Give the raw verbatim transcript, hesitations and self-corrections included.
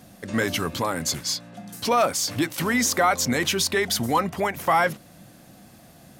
Major appliances. Plus, get three Scott's Naturescapes one point five